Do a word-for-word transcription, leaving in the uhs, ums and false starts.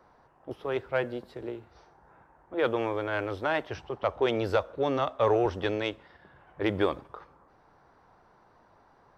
у своих родителей. Ну, я думаю, вы, наверное, знаете, что такое незаконно рожденный ребенок.